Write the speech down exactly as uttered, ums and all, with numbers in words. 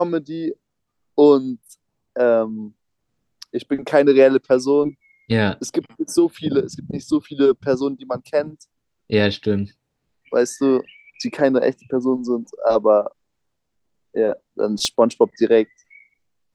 Comedy und ähm, ich bin keine reelle Person. Ja. Es gibt nicht so viele, es gibt nicht so viele Personen, die man kennt. Ja, stimmt. Weißt du, die keine echte Person sind, aber ja, dann SpongeBob direkt.